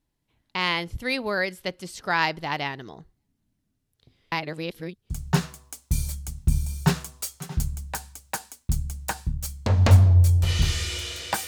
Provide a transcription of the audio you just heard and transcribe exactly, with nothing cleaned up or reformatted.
and three words that describe that animal. I had to read for you.